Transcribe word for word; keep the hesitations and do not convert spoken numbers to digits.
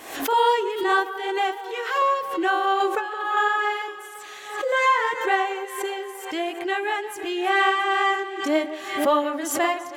For you've nothing if you have no rights. Let racist ignorance be ended, for respect